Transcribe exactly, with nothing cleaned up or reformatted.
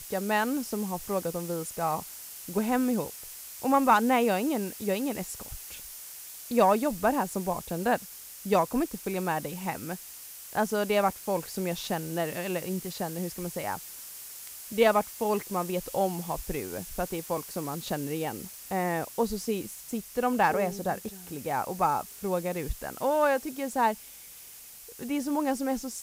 män som har frågat om vi ska gå hem ihop. Och man bara, nej jag är ingen, jag är ingen eskort. Jag jobbar här som bartender. Jag kommer inte följa med dig hem. Alltså det har varit folk som jag känner, eller inte känner, hur ska man säga. Det har varit folk man vet om har fru. För att det är folk som man känner igen. Eh, och så si- sitter de där och är så där äckliga och bara frågar ut den. Åh, jag tycker så här. Det är så många som är så